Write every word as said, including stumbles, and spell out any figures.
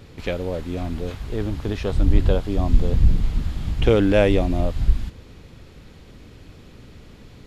Şəkəri var idi, yandı. Evin krişasının bir tərəfi yandı. Töllər yanar.